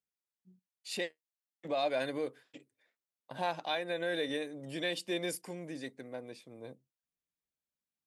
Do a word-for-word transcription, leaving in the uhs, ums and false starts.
Şey gibi abi hani bu ha aynen öyle. Ge- Güneş, deniz, kum diyecektim ben de şimdi.